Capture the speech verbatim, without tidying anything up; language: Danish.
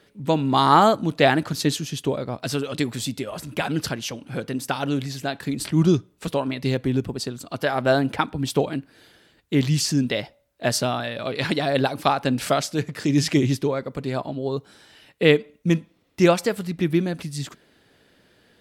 hvor meget moderne konsensushistorikere, altså, og det kan sige, det er også en gammel tradition, hør, den startede lige så snart krigen sluttede, forstår du mere, det her billede på besættelsen, og der har været en kamp om historien øh, lige siden da, altså, øh, og jeg er langt fra den første kritiske historiker på det her område, øh, men det er også derfor, det bliver ved med at blive diskuteret.